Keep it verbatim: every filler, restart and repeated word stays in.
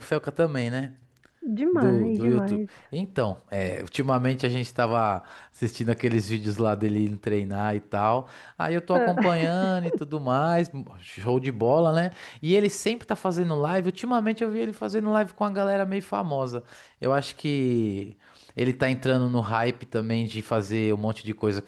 Felca também, né? Do, Demais, do YouTube. demais. Então, é, ultimamente a gente estava assistindo aqueles vídeos lá dele indo treinar e tal. Aí eu tô Ah, acompanhando e tudo mais. Show de bola, né? E ele sempre tá fazendo live. Ultimamente eu vi ele fazendo live com a galera meio famosa. Eu acho que ele tá entrando no hype também de fazer um monte de coisa